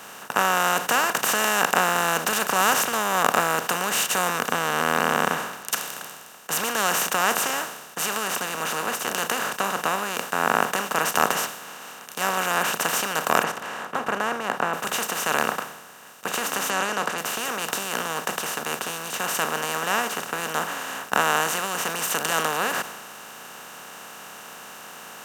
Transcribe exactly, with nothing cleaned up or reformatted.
Так, це дуже класно, тому що змінилася ситуація, з'явились нові можливості для тих, хто готовий тим користатись. Я вважаю, що це всім на користь. Ну, принаймні, почистився ринок. Почистився ринок від фірм, які, ну, такі собі, які нічого з себе не являють. Відповідно, з'явилося місце для нових.